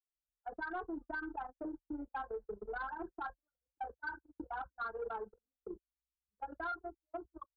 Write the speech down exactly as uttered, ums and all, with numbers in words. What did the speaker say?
अचानक exam cancel किए जाने से निराश छात्रों ने सरकार के खिलाफ नारेबाजी की। जलगांव के